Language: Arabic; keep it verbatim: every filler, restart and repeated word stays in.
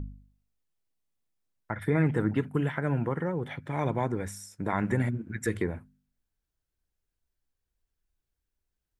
حرفيا انت بتجيب كل حاجه من بره وتحطها على بعض، بس ده عندنا هنا البيتزا كده.